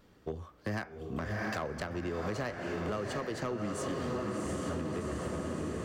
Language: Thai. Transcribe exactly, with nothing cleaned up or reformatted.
โอ้นะฮะมาเก่าจังวิดีโอไม่ใช่เราชอบไปเช่า วี ซี ดี